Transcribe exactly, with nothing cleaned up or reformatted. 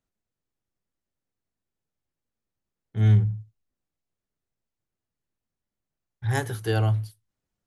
امم هات اختيارات.